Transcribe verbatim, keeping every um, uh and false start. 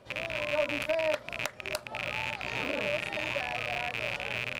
Go defense!